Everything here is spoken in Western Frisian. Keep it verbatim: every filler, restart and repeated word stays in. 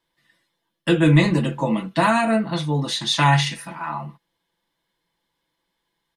It binne minder de kommentaren as wol de sensaasjeferhalen.